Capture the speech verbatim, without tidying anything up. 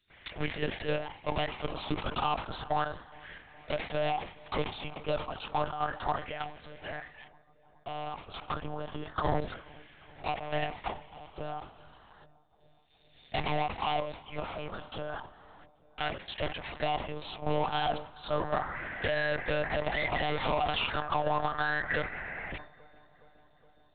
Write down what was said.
we just uh, went from the super top this morning, but uh, couldn't seem to get much more than one hundred twenty gallons in there. Uh, it was pretty windy and cold on the ramp, and, uh, and the one pilot, your favorite, uh, uh, extension for golf, he was a little high, so, uh, the, the, the, the, the, the, the, the, the, the, the, the, the,